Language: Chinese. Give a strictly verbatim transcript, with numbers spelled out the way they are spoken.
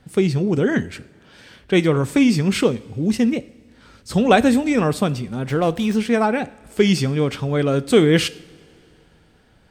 飞行物的认识，这就是飞行摄影无线电。从莱特兄弟那儿算起呢，直到第一次世界大战，飞行就成为了最为